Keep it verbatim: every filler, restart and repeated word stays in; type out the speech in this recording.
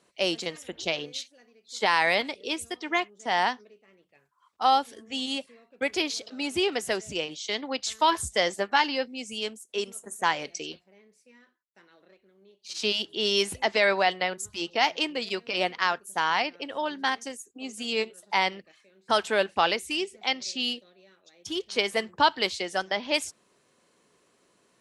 Agents for Change. Sharon is the director of the British Museum Association, which fosters the value of museums in society. She is a very well-known speaker in the U K and outside in all matters museums and cultural policies, and she teaches and publishes on the history